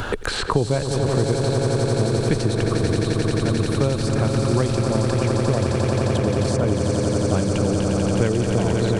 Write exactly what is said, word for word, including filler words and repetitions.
Six corvettes and frigates, fittest to cruise, and the first have the great advantage of flying as well as sailing, I am told, very fast.